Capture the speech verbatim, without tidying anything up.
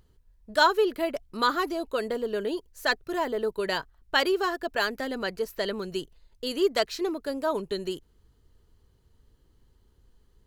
గావిల్గఢ్, మహాదేవ్ కొండలలోని సత్పురాలలో కూడా పరీవాహక ప్రాంతాల మధ్య స్థలం ఉంది, ఇది దక్షిణముఖంగా ఉంటుంది.